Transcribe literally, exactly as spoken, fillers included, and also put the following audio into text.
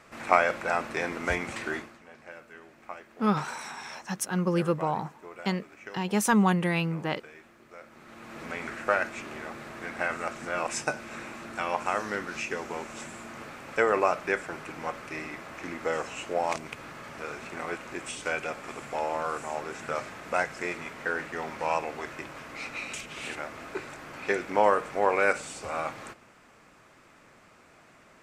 tie up down at the end of Main Street, and they'd have their old pipe. Oh, that's unbelievable. And I guess I'm wondering that. that the main attraction, you know, didn't have nothing else. No, I remember the showboats. They were a lot different than what the Julie Bear Swan does. You know, it, it's set up with a bar and all this stuff. Back then, you carried your own bottle with you. You know, it was more, more or less. Uh,